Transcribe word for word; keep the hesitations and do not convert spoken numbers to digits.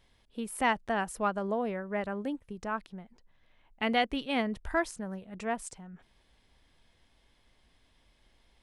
He sat thus while the lawyer read a lengthy document, and at the end personally addressed him.